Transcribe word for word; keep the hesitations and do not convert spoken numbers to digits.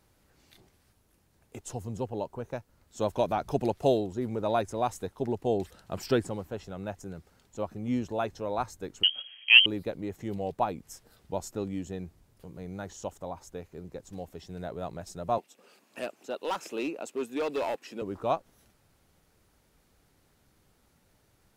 it toughens up a lot quicker. So I've got that couple of pulls, even with a light elastic, couple of pulls, I'm straight on my fish and I'm netting them. So I can use lighter elastics, which will get me a few more bites, while still using, I mean, nice soft elastic and get some more fish in the net without messing about. Yep. So lastly, I suppose the other option that we've got